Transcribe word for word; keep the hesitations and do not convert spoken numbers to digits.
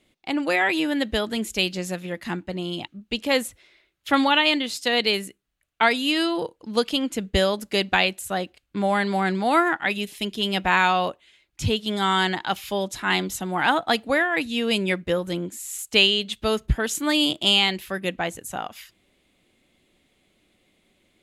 And where are you in the building stages of your company? Because from what I understood is, are you looking to build Good Bites like more and more and more? Are you thinking about taking on a full-time somewhere else? Like, where are you in your building stage, both personally and for Good Bites itself?